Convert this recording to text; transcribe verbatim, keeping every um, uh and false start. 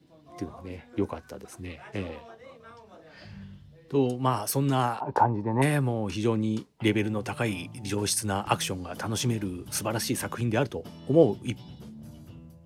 っていうのがね、良かったですね。ええ。と、まあ、そんな感じでね、もう非常にレベルの高い上質なアクションが楽しめる素晴らしい作品であると思う一